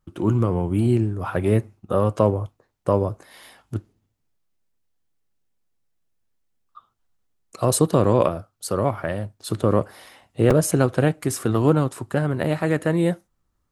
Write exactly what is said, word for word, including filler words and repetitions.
بتقول مواويل وحاجات، اه طبعا. طبعا. بت... اه صوتها رائع بصراحة، يعني صوتها رائع. هي بس لو تركز في الغنى وتفكها من اي حاجة تانية